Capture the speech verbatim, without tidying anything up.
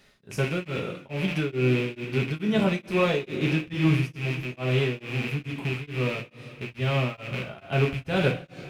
ça donne envie de, de, de venir avec toi et, et de Pélo justement pour aller vous découvrir eh bien, à l'hôpital.